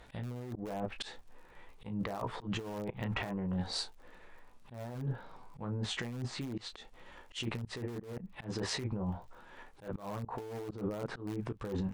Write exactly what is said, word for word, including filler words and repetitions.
Emily wept in doubtful joy and tenderness, and when the strain ceased, she considered it as a signal that Valancourt was about to leave the prison.